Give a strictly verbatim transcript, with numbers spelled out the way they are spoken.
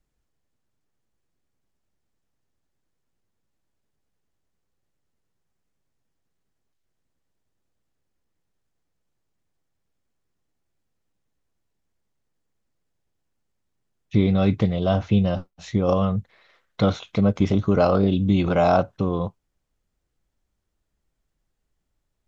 Sí, no, y tener la afinación, todo el tema que dice el jurado del vibrato.